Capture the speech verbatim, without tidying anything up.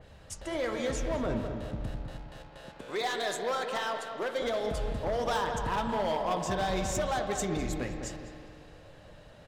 Mysterious woman. Rihanna's workout, revealed, all that and more on today's Celebrity Newsbeat.